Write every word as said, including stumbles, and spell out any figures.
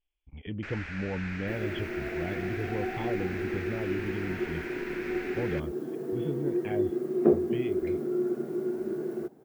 it becomes more manageable, right? And because we're tired of it, because now you're beginning to see, hold on, this isn't as big.